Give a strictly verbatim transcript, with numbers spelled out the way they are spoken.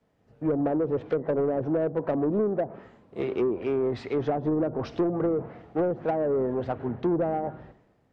Mi hermano es experta en ella, es una época muy linda, eh, eh, es, es, ha sido una costumbre nuestra, de nuestra cultura.